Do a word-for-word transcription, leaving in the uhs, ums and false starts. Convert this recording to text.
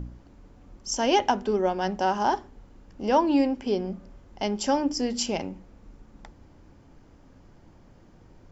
Syed Abdulrahman Taha Leong Yoon Pin and Chong Tze Chien